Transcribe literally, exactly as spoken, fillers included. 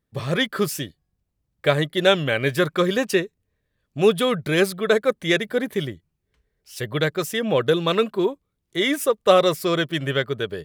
ଭାରି ଖୁସି, କାହିଁକିନା ମ୍ୟାନେଜର କହିଲେ ଯେ ମୁଁ ଯୋଉ ଡ୍ରେସ୍‌ଗୁଡ଼ାକ ତିଆରି କରିଥିଲି, ସେଗୁଡ଼ାକ ସିଏ ମଡ଼େଲମାନଙ୍କୁ ଏଇ ସପ୍ତାହର ଶୋ'ରେ ପିନ୍ଧିବାକୁ ଦେବେ ।